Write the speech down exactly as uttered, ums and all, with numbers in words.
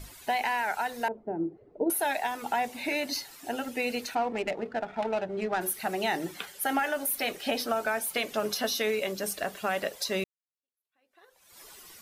They are. I love them. Also, um, I've heard, a little birdie told me that we've got a whole lot of new ones coming in. So my little stamp catalogue, I've stamped on tissue and just applied it to paper.